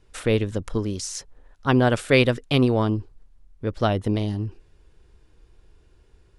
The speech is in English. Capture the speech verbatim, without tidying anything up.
"Afraid of the police? I'm not afraid of anyone," replied the man.